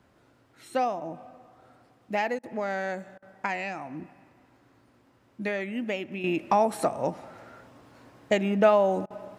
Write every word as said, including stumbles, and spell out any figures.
So that is where I am. There you may be also. And you know